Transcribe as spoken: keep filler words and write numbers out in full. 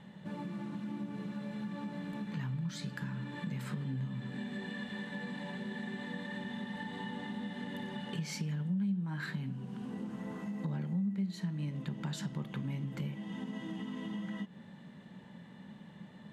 la música de fondo. Y si alguna imagen o algún pensamiento pasa por tu mente,